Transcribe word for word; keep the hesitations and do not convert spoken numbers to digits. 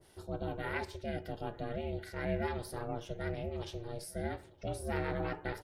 خدا به هر چی که اعتقاد داری، خریدن و سوار شدن این ماشین های صفر جز ضرر و بدبختی